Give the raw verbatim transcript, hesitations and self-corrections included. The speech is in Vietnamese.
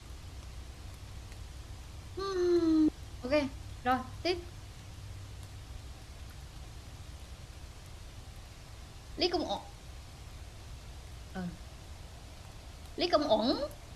Ok, rồi, tiếp. Lý Công Uẩn. Ừ. Lý Công Uẩn